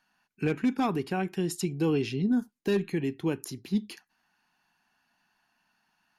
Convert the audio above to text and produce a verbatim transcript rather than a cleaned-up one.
La plupart des caractéristiques d'origine, telles que les toits typiques,